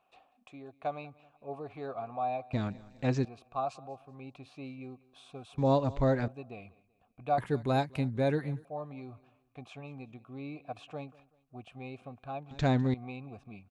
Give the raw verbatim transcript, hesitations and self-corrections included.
to your coming over here on my account, as it is possible for me to see you so small a part of the day. But Doctor Black can better inform you concerning the degree of strength which may from time to time remain with me.